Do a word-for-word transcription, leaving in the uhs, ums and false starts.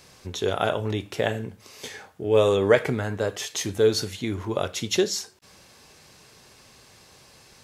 And uh, I only can, well, recommend that to those of you who are teachers.